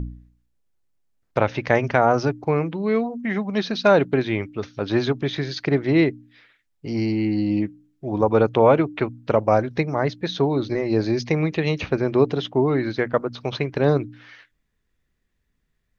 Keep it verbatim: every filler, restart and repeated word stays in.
para ficar em casa quando eu julgo necessário, por exemplo. Às vezes eu preciso escrever e o laboratório que eu trabalho tem mais pessoas, né? E às vezes tem muita gente fazendo outras coisas e acaba desconcentrando.